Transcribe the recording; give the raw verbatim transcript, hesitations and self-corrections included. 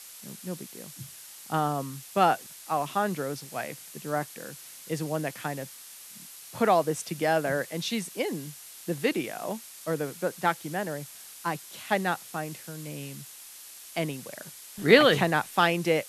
no, no big deal. Um, but Alejandro's wife, the director, is the one that kind of put all this together, and she's in the video or the, the documentary. I cannot find her name anywhere. Really? I cannot find it